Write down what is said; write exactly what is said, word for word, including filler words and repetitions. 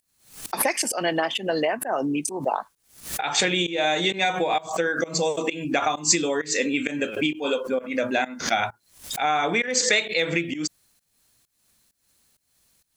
affects us on a national level, hindi po ba? Actually, uh, yun nga po, after consulting the councilors and even the people of Floridablanca, uh, we respect every view